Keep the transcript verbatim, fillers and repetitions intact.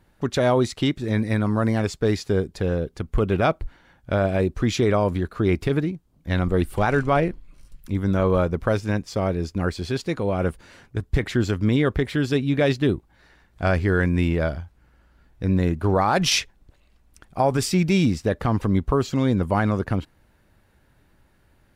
which I always keep, and, and I'm running out of space to to to put it up. Uh, I appreciate all of your creativity, and I'm very flattered by it. Even though uh, the president saw it as narcissistic, a lot of the pictures of me are pictures that you guys do uh, here in the uh, in the garage. All the C Ds that come from you personally, and the vinyl that comes.